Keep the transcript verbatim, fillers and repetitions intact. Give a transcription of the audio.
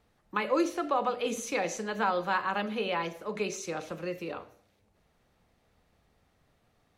Mae wyth o bobl eisoes yn y ddalfa ar amheuaeth o geisio llofruddio.